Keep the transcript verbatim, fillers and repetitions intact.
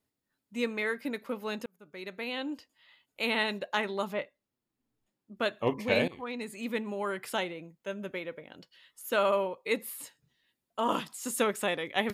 the American equivalent of the Beta Band, and I love it. But okay. Wavecoin is even more exciting than the Beta Band. So it's, oh, it's just so exciting. I have